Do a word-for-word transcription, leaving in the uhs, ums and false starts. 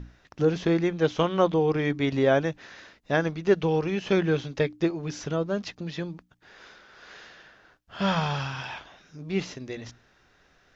söyleyeyim de sonra doğruyu bil yani. Yani bir de doğruyu söylüyorsun tek de bu sınavdan çıkmışım. Birsin Deniz.